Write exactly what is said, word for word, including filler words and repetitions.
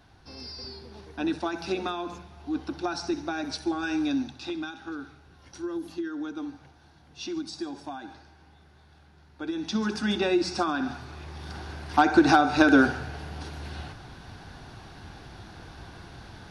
And if I came out with the plastic bags flying and came at her throat here with them, she would still fight. But in two or three days' time, I could have Heather